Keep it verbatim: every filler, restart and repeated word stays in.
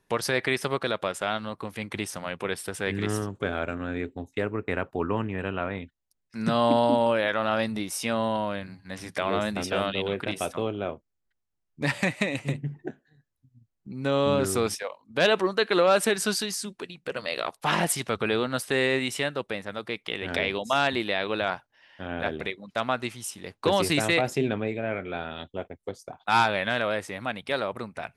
Por C de Cristo, porque la pasada no confía en Cristo, me voy por este C de Cristo. No, pues ahora no debió confiar porque era Polonio, era la B. No, era una bendición. Necesitaba Le una están bendición y dando no vueltas para Cristo. todos lados. No, No. socio. Vea la pregunta que le voy a hacer, socio, es súper, hiper, mega fácil para que luego no esté diciendo, pensando que, que le Hágale, caigo pues. mal y le hago la, las Hágale. preguntas más difíciles. Pues ¿Cómo si se es tan dice? fácil, no me diga la, la, la respuesta. Ah, bueno, le voy a decir, es maniquea, le voy a preguntar.